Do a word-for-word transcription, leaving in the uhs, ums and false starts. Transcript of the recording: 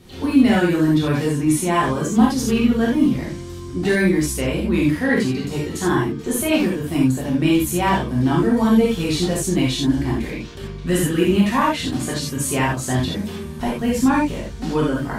We know you'll enjoy visiting Seattle as much as we do living here. During your stay, we encourage you to take the time to savor the things that have made Seattle the number one vacation destination in the country. Visit leading attractions such as the Seattle Center, Pike Place Market, Woodland Park,